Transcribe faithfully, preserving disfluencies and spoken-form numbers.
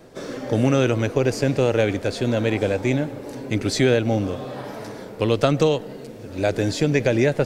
como uno de los mejores centros de rehabilitación de América Latina, inclusive del mundo. Por lo tanto, la atención de calidad está